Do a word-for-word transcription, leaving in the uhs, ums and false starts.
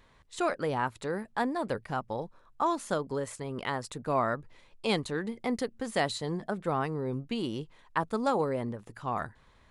Shortly after, another couple, also glistening as to garb, entered and took possession of drawing room B at the lower end of the car.